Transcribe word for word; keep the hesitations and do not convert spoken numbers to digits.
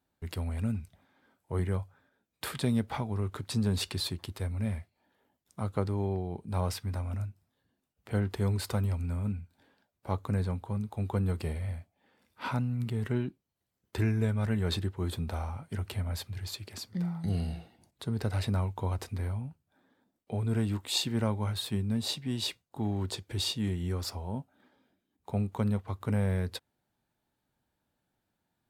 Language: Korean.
경우에는 오히려 투쟁의 파고를 급진전시킬 수 있기 때문에 아까도 나왔습니다마는 별 대응 수단이 없는 박근혜 정권 공권력의 한계를 딜레마를 여실히 보여준다, 이렇게 말씀드릴 수 있겠습니다. 음. 좀 이따 다시 나올 것 같은데요. 오늘의 육십이라고 할 수 있는 십이, 십구 집회 시위에 이어서 공권력 박근혜